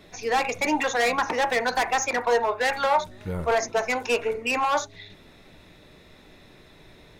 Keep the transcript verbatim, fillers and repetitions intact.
ciudad, que estén incluso en la misma ciudad, pero en otra casa y no podemos verlos, claro. por la situación que, que vivimos.